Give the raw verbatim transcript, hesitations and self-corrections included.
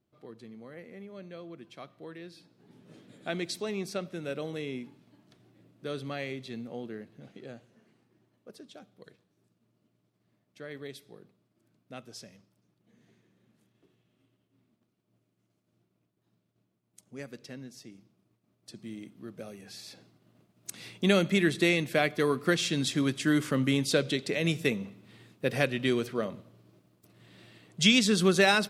chalkboards anymore. Anyone know what a chalkboard is? I'm explaining something that only those my age and older. Yeah. What's a chalkboard? Dry erase board. Not the same. We have a tendency to be rebellious. You know, in Peter's day, in fact, there were Christians who withdrew from being subject to anything that had to do with Rome. Jesus was asked